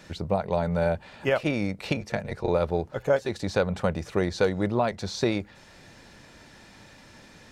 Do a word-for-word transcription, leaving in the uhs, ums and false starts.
There's the black line there. Yep. Key key technical level. Okay. sixty-seven twenty-three. So we'd like to see